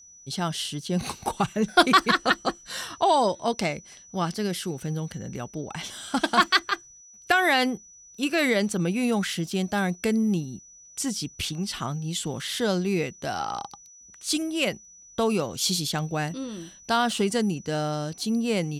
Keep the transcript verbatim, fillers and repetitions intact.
像时间管理哦、oh, OK 哇，这个十五分钟可能聊不完当然一个人怎么运用时间，当然跟你自己平常你所涉猎的经验都有息息相关。嗯，当然随着你的经验，你